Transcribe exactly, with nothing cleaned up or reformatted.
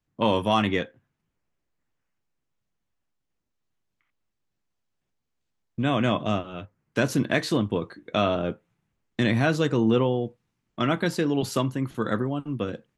Oh, Vonnegut. No, no, uh, that's an excellent book. Uh, and it has like a little, I'm not gonna say a little something for everyone, but